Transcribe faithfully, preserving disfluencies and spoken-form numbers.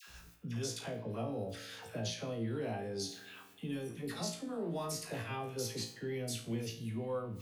this type of level that Shelly you're at is, you know, the customer wants to have this experience with your